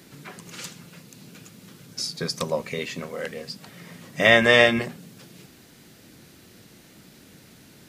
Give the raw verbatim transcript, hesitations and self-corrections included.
This is just the location of where it is. And then